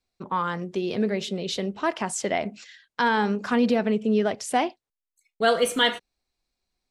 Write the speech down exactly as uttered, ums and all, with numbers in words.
on the Immigration Nation podcast today. Um, Connie, do you have anything you'd like to say? Well, it's my